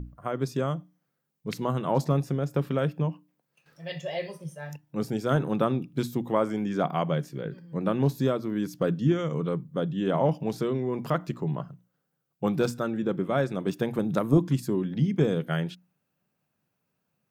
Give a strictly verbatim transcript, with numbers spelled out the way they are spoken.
halbes Jahr. Musst machen, Auslandssemester vielleicht noch. Eventuell, muss nicht sein. Muss nicht sein. Und dann bist du quasi in dieser Arbeitswelt. Mhm. Und dann musst du ja, so wie jetzt bei dir oder bei dir ja auch, musst du irgendwo ein Praktikum machen. Und das dann wieder beweisen. Aber ich denke, wenn da wirklich so Liebe reinsteht,